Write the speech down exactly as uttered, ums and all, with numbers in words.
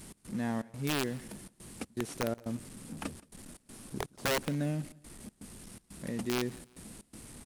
Now right here, just um, clip in there, right, dude.